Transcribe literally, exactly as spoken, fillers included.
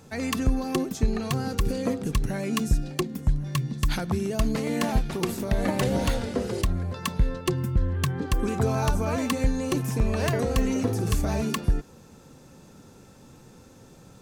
I do what you know I paid the price. I be a miracle forever. We go avoid anything, we go lead to fight.